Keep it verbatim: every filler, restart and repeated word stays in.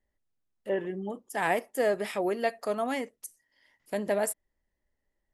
الريموت ساعات بيحول لك قنوات، فانت مثلا